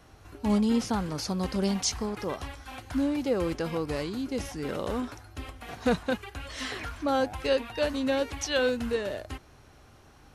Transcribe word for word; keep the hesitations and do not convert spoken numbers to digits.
お兄さんのそのトレンチコートは脱いでおいた方がいいですよ。真っ赤っかになっちゃうんで。